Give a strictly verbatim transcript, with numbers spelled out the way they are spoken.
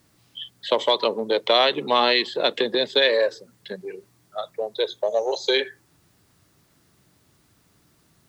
Só falta algum detalhe, mas a tendência é essa, entendeu? Estou antecipando a você.